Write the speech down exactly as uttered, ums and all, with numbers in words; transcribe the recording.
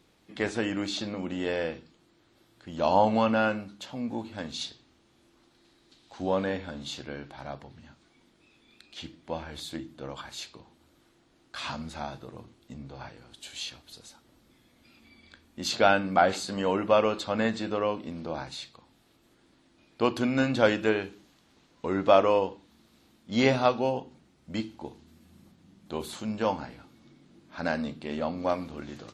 께서 이루신 우리의 그 영원한 천국 현실, 구원의 현실을 바라보며 기뻐할 수 있도록 하시고 감사하도록 인도하여 주시옵소서. 이 시간 말씀이 올바로 전해지도록 인도하시고 또 듣는 저희들 올바로 이해하고 믿고 또 순종하여 하나님께 영광 돌리도록